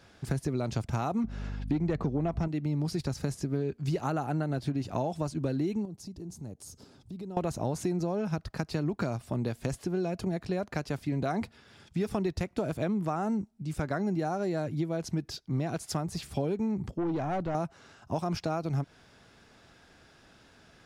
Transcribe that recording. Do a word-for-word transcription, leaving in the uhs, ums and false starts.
Festivallandschaft haben. Wegen der Corona-Pandemie muss sich das Festival, wie alle anderen natürlich auch, was überlegen und zieht ins Netz. Wie genau das aussehen soll, hat Katja Lucker von der Festivalleitung erklärt. Katja, vielen Dank. Wir von Detektor F M waren die vergangenen Jahre ja jeweils mit mehr als zwanzig Folgen pro Jahr da auch am Start und haben